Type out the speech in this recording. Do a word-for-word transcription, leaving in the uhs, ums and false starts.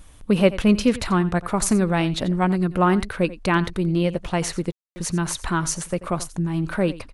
We had plenty of time by crossing a range and running a blind creek down to be near the place where the troopers must pass as they crossed the main creek.